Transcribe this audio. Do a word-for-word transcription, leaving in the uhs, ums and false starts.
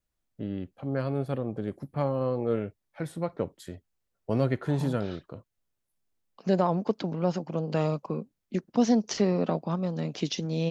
이 판매하는 사람들이 쿠팡을 할 수밖에 없지. 워낙에 큰 아, 시장이니까. 근데 나 아무것도 몰라서 그런데 그 육 퍼센트라고 하면은 기준이